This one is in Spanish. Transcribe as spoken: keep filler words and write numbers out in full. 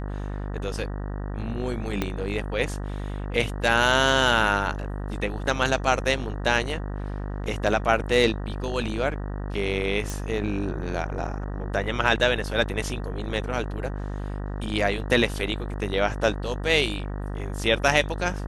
Entonces, muy, muy lindo. Y después está, si te gusta más la parte de montaña, está la parte del Pico Bolívar, que es el- la, la montaña más alta de Venezuela, tiene cinco mil metros de altura. Y hay un teleférico que te lleva hasta el tope y en ciertas épocas